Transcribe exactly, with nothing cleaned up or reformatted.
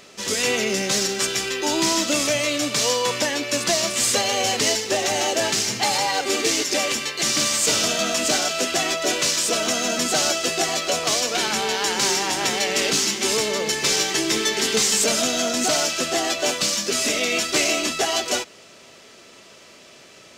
Sons of the Panther, the Pink Pink Panther.